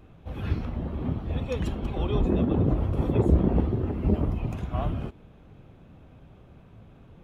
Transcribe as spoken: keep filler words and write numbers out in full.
이렇게 잡기가 어려워진단 말이야.